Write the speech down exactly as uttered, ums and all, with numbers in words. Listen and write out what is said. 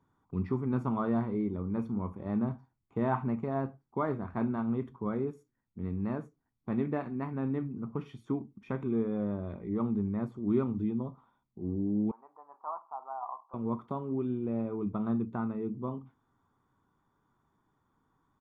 ونشوف الناس هنغيرها ايه. لو الناس موافقانا كده احنا كده كويس، اخدنا ريت كويس من الناس. فنبدأ ان احنا نب- نخش السوق بشكل آه، يرضي الناس ويرضينا، ونبدأ نتوسع بقى اكتر واكتر، وال- والبراند بتاعنا يكبر.